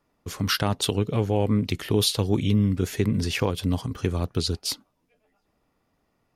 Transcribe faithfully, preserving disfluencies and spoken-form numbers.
vom Staat zurückerworben, die Klosterruinen befinden sich heute noch im Privatbesitz.